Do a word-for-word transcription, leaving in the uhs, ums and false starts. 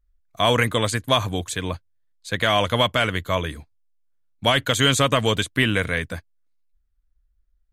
aurinkolasit vahvuuksilla sekä alkava pälvikalju. Vaikka syön satavuotispillereitä,